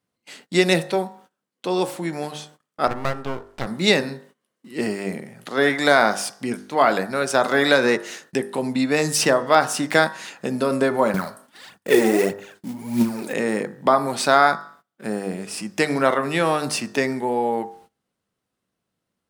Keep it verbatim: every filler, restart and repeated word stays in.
Y en esto todos fuimos armando también eh, reglas virtuales, ¿no? Esa regla de, de convivencia básica en donde, bueno, eh, eh, vamos a, eh, si tengo una reunión, si tengo